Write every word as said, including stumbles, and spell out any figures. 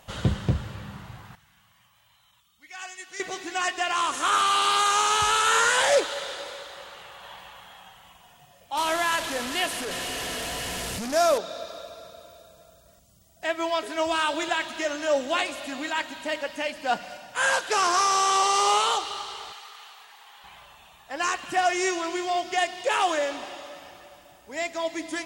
We got any people tonight that are high? All right then, listen. You know, every once in a while we like to get a little wasted. We like to take a taste of alcohol. And I tell you, when we won't get going, we ain't gonna be drinking.